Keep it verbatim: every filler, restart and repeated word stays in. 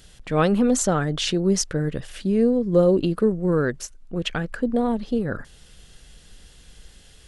Drawing him aside, she whispered a few low, eager words which I could not hear.